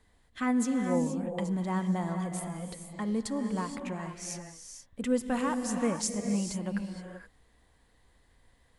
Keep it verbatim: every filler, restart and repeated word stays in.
Hansi wore, as Madame Belle had said, a little black dress. It was perhaps this that made her look